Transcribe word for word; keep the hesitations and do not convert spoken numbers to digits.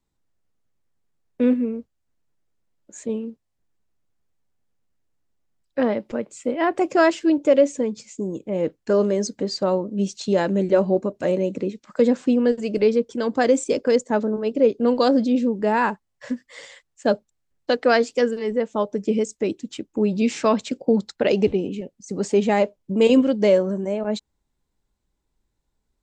Uhum, sim. É, pode ser. Até que eu acho interessante, assim, é, pelo menos o pessoal vestir a melhor roupa para ir na igreja, porque eu já fui em umas igrejas que não parecia que eu estava numa igreja. Não gosto de julgar, só, só que eu acho que às vezes é falta de respeito, tipo, ir de short curto pra igreja. Se você já é membro dela, né? Eu acho